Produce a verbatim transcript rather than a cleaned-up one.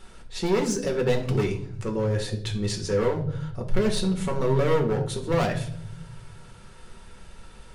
"She is evidently," the lawyer said to Missus Errol, "a person from the lower walks of life.